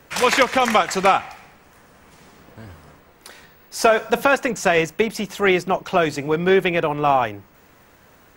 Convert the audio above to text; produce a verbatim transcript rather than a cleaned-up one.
What's your comeback to that? So, the first thing to say is B B C Three is not closing, we're moving it online.